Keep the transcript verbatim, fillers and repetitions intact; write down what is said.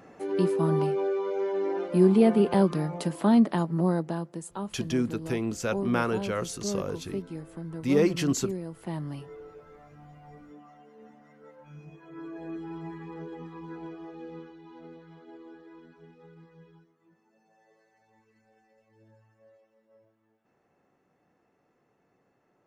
If only Yulia the Elder to find out more about this to do the things that manage our society. The, the agents of family.